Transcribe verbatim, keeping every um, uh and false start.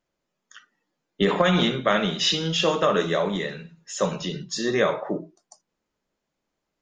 也欢迎把你新收到的谣言送进资料库。